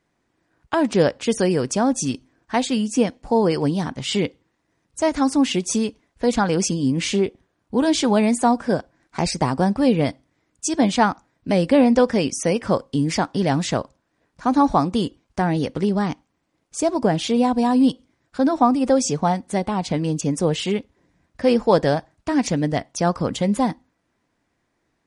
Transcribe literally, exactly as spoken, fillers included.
二者之所以有交集，还是一件颇为文雅的事。在唐宋时期非常流行吟诗，无论是文人骚客还是达官贵人，基本上每个人都可以随口吟上一两首，堂堂皇帝当然也不例外。先不管诗押不押韵，很多皇帝都喜欢在大臣面前作诗，可以获得大臣们的交口称赞。